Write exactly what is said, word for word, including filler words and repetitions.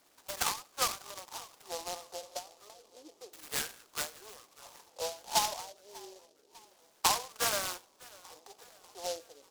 And also I'm going to teach you a little bit about my e-reader right here and how I use all of the situations